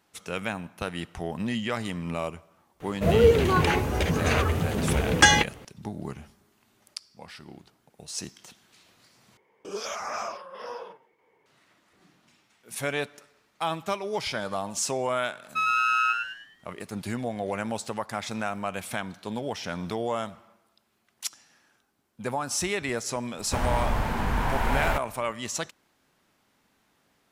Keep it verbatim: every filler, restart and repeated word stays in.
Efter väntar vi på nya himlar och en ny jord där färdighet bor. Varsågod och sitt. För ett antal år sedan så, jag vet inte hur många år, det måste vara kanske närmare femton år sedan, då det var en serie som, som var populär i alla fall av vissa